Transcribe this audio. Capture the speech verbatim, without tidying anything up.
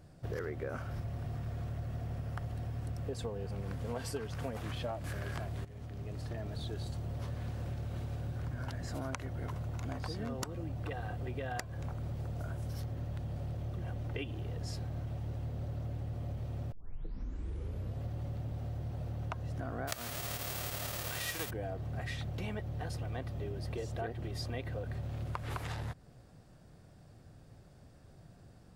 There we go. This really isn't, unless there's twenty-two shots there, it's not going to do anything against him. It's just. Alright, so on, keep it nice. So what do we got? We got. Look how big he is. He's not rattling. I should have grabbed. I sh damn it! That's what I meant to do, was get Doctor B's snake hook.